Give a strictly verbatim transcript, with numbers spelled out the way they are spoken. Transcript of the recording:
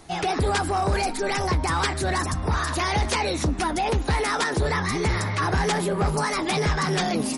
Charo chari chupa ven fana bansura bana abano chupa fuera fena banos